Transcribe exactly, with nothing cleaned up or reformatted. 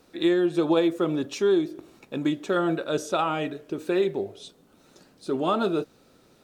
ears away from the truth and be turned aside to fables. So one of the